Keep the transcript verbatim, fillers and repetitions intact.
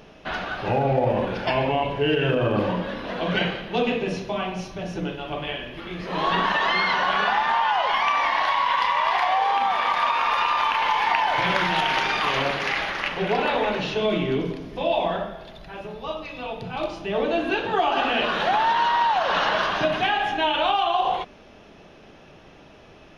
Thor, come up here. Okay, look at this fine specimen of a man. Give me some. Very nice, Thor. But what I want to show you, Thor has a lovely little pouch there with a zipper on it. But that's not all.